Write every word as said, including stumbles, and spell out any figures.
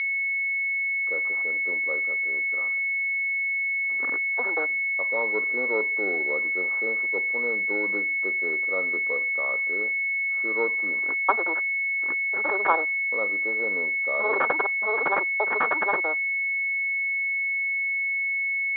que se întâmplă aici pe ecran. Acum învârtim rotorul, adică în sensul că punem două degete pe ecran depărtate și rotim. La viteză enunțare.